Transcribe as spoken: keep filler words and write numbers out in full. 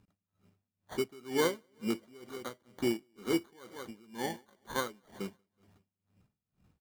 Cette loi ne peut être appliquée rétroactivement à Price.